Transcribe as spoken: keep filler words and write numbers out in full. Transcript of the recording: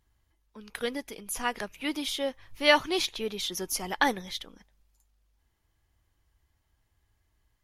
und gründete in Zagreb jüdische wie auch nichtjüdische soziale Einrichtungen.